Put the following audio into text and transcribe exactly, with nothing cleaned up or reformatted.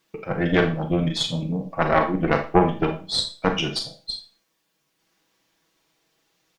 a également donné son nom à la rue de la Providence adjacente.